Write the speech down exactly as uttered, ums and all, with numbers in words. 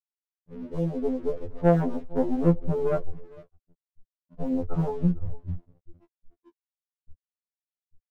And then we're going to get the corner, so we're lifting up on the cone.